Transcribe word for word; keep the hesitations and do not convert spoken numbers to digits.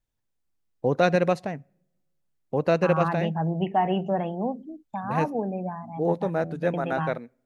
होता है तेरे पास टाइम? होता है तेरे पास हाँ टाइम? देख, अभी भी कर ही तो रही हूँ कि क्या बहस। बोले जा रहा है, वो तो पता मैं नहीं तुझे तेरे मना दिमाग। कर